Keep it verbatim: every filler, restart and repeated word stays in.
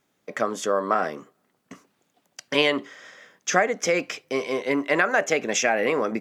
that comes to our mind. And try to take, and, and, and I'm not taking a shot at anyone